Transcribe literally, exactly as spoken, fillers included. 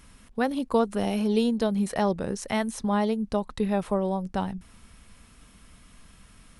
When he got there, he leaned on his elbows and, smiling, talked to her for a long time.